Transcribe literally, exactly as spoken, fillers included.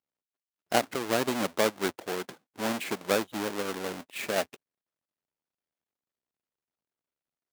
After writing a bug report, one should regularly check